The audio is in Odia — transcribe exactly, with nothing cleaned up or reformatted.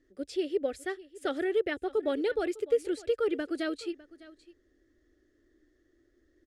ଲାଗୁଛି ଏହି ବର୍ଷା ସହରରେ ବ୍ୟାପକ ବନ୍ୟା ପରିସ୍ଥିତି ସୃଷ୍ଟି କରିବାକୁ ଯାଉଛି।